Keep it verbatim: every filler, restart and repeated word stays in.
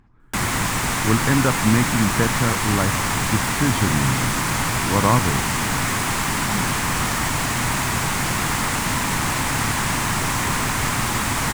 will end up making better life decisions. What are they?